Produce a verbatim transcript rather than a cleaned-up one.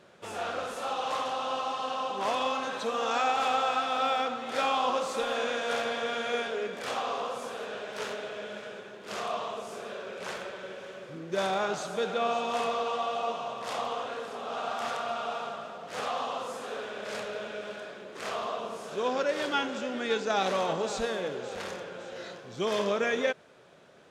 دست به داد زهره منظومه زهرا حسین زهره